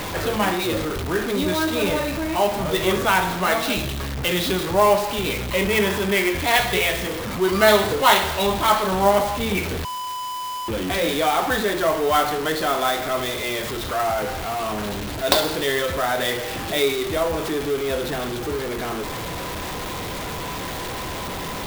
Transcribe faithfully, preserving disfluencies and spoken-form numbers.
Somebody is ripping you the skin off of the inside of my cheek, and it's just raw skin. And then it's a nigga tap dancing with metal spikes on top of the raw skin. Hey, y'all, I appreciate y'all for watching. Make sure y'all like, comment, and subscribe. Um, another Scenario Friday. Hey, if y'all want to see us do any other challenges, put it in the comments.